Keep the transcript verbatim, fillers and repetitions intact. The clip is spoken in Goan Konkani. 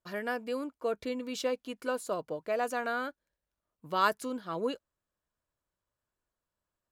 उदाहरणां दिवन कठीण विशय कितलो सोंपो केला जाणा? वाचून हांवूय